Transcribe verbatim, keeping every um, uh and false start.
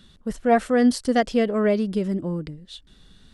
with reference to that he had already given orders.